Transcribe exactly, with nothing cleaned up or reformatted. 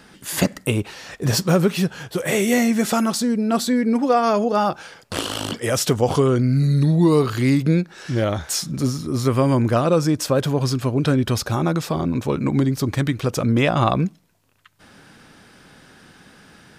Fett, ey. Das war wirklich so, ey, ey, wir fahren nach Süden, nach Süden, hurra, hurra. Pff, erste Woche nur Regen. Ja. Das, das, da waren wir am Gardasee. Zweite Woche sind wir runter in die Toskana gefahren und wollten unbedingt so einen Campingplatz am Meer haben.